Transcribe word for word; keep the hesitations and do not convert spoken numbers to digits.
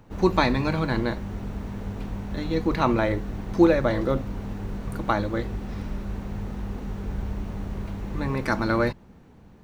พูดไปแม่งก็เท่านั้นน่ะไอ้เหี้ยกูทำอะไรพูดอะไรไปมันก็ก็ไปแล้วเว้ยแม่งไม่กลับมาแล้วเว้ย